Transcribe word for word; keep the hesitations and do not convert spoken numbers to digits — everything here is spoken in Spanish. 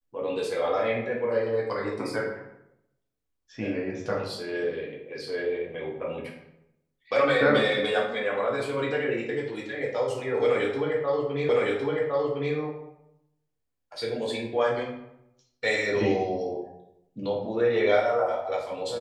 por donde se va la gente, por ahí, por ahí está cerca. Sí, ahí está. Entonces, ese me gusta mucho. Bueno, me, Claro. me, me, llam- me llamó la atención ahorita que dijiste que estuviste en Estados Unidos. Bueno, yo estuve en Estados Unidos, bueno, yo estuve en Estados Unidos hace como cinco años, Sí. pero no pude llegar a la, a la famosa